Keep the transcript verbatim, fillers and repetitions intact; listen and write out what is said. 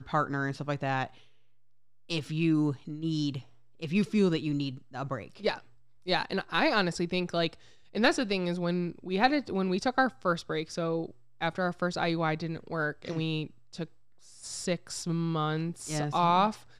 partner and stuff like that if you need, if you feel that you need a break. Yeah. Yeah. And I honestly think like, and that's the thing is when we had it, when we took our first break, so after our first I U I didn't work and we took six months yes. off,